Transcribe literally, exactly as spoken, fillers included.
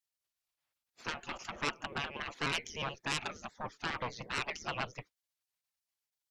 S'han conservat també molts drets i els terres de fusta originaris de les diferents